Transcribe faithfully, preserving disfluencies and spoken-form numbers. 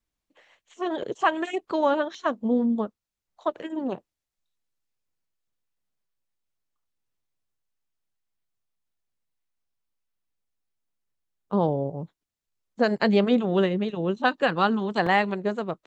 ทั้งทั้งน่ากลัวทั้งหักมุมอ่ะโคตรอึ้งอ่ะอ๋อฉันอันเนี้ยไม่รู้เลยไม่รู้ถ้าเกิดว่ารู้แต่แรกมันก็จะแบบ